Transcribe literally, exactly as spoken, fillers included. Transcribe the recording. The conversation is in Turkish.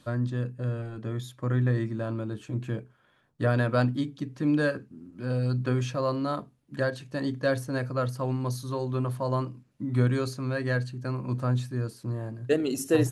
Bence e, dövüş sporuyla ilgilenmeli çünkü yani ben ilk gittiğimde e, dövüş alanına gerçekten ilk derste ne kadar savunmasız olduğunu falan görüyorsun ve gerçekten utanç duyuyorsun yani. Değil mi? İster